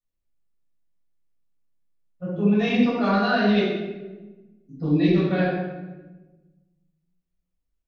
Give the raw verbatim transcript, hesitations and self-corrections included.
तो तुमने ही तो कहा ना ये, तुमने ही तो कहा।